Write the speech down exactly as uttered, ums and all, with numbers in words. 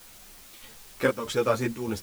Kertooko jotain siitä duunista